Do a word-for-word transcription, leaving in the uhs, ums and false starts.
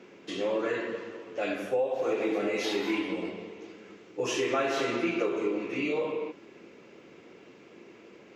Signore, dal fuoco e rimanesse vivo. O si è mai sentito che un Dio